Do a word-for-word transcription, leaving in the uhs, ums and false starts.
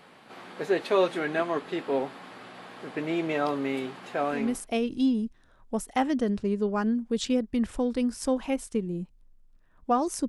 As I told you, a number of people have been emailing me telling... Miss A E was evidently the one which she had been folding so hastily. While Sir